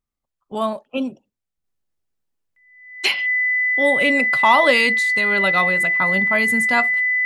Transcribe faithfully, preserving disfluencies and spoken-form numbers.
Well, in well, in college, they were like always like Halloween parties and stuff.